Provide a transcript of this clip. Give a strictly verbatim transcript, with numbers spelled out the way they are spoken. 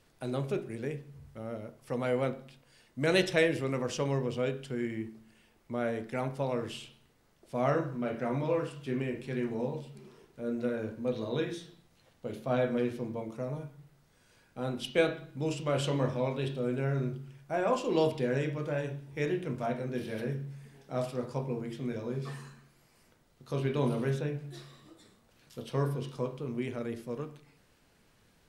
I loved it, really. Uh, from I went many times whenever summer was out to my grandfather's farm, my grandmothers, Jimmy and Kitty Walls, and uh, Mid-Lilies, about five miles from Buncrana, and spent most of my summer holidays down there. And I also loved Derry, but I hated coming back into Derry after a couple of weeks in the Illies, because we'd done everything. The turf was cut and we had to foot it.